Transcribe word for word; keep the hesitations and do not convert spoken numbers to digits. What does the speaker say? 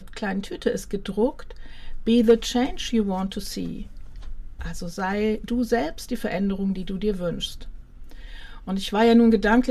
kleinen Tüte ist gedruckt: Be the change you want to see. Also sei du selbst die Veränderung, die du dir wünschst. Und ich war ja nun gedanklich